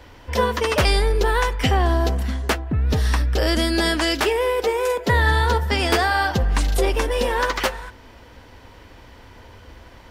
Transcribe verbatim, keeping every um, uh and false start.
Coffee in my cup, couldn't never get enough of your love, taking me up.